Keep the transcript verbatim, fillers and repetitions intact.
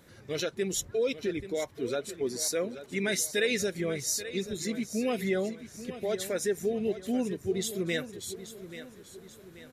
Nós já temos oito helicópteros à disposição e mais três aviões, inclusive com um avião que pode fazer voo noturno por instrumentos.